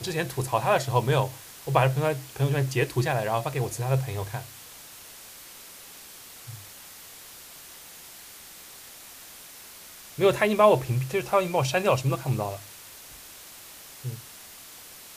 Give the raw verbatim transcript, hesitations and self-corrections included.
之前吐槽他的时候没有，我把朋友朋友圈截图下来，然后发给我其他的朋友看。没有，他已经把我屏蔽，就是他已经把我删掉，什么都看不到了。嗯，